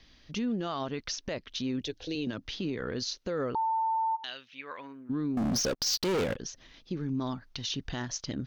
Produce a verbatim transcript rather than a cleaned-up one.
Do not expect you to clean up here as thoroughly as you have your own rooms upstairs, he remarked as she passed him.